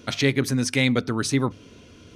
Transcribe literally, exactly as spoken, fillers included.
Jacobs in this game, but the receiver